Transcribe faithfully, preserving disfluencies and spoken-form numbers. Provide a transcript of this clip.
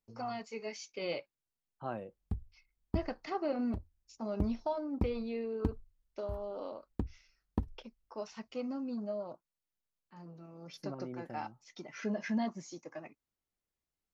な味がして、はい。なんか多分、その日本で言うと、結構酒飲みの、あの人つまとかみみたいな。が好きな、船、船寿司とかなんか